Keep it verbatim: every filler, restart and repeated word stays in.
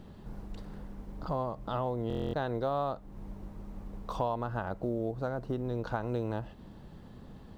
เอาเอางี้กันก็คอมาหากูสักอาทิตย์หนึ่งครั้งหนึ่งนะ